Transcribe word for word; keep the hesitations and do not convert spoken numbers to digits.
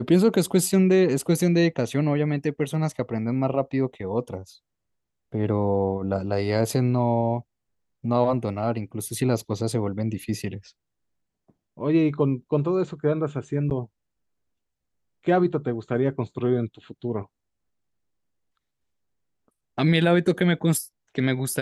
Yo pienso que es cuestión de, es cuestión de dedicación. Obviamente hay personas que aprenden más rápido que otras, pero la, la idea es en no, no abandonar, incluso si las cosas se vuelven difíciles. Oye, y con, con todo eso que andas haciendo, ¿qué hábito te gustaría construir en tu futuro? A mí el hábito que me, cons- que me gustaría